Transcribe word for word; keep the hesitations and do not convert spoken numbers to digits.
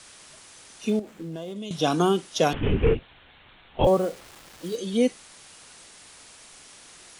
क्यों नए में जाना चाहेंगे। और ये ये